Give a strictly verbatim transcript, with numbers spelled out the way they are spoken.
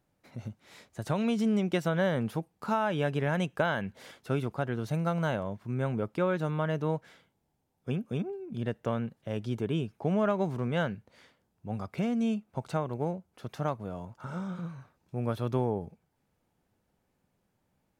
자, 정미진님께서는 조카 이야기를 하니까 저희 조카들도 생각나요. 분명 몇 개월 전만 해도 으잉? 으잉? 이랬던 애기들이 고모라고 부르면 뭔가 괜히 벅차오르고 좋더라고요. 뭔가 저도